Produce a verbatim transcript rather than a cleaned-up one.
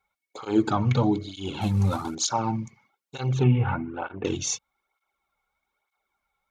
佢感到意興闌珊，因非衡量地時，